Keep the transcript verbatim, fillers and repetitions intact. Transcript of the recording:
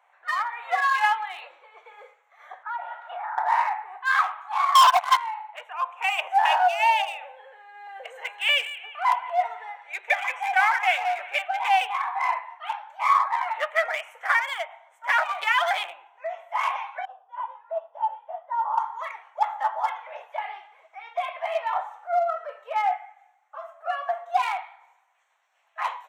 Why are you yelling? I killed her! I killed her! It's okay. It's a game. It's a game. I killed her. You can restart it. You can, hey. I killed her. I killed her. You can restart it. Stop yelling. Reset it. Reset it. Reset it. There's no point. What's the point in resetting? And then maybe I'll screw up again. I'll screw up again. I